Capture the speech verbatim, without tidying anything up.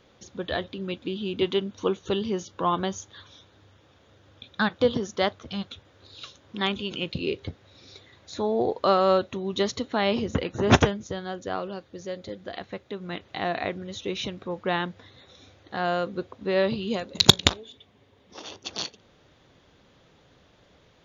but ultimately he didn't fulfill his promise until his death in nineteen eighty-eight. So uh, to justify his existence, General Zia-ul-Haq presented the effective uh, administration program, uh, where he have introduced